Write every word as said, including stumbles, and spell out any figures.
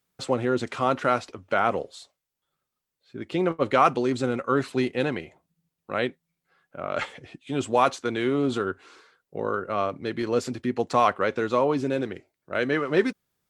one here is a contrast of battles. See, the kingdom of God believes in an earthly enemy, right? Uh, you can just watch the news or or uh, maybe listen to people talk, right? There's always an enemy, right? Maybe maybe